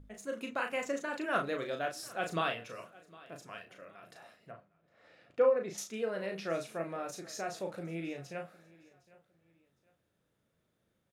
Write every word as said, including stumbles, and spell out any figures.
It's the Geek Podcast. It's not too long. There we go. That's that's my intro. That's my intro. Not you know. Don't want to be stealing intros from uh, successful comedians. You know.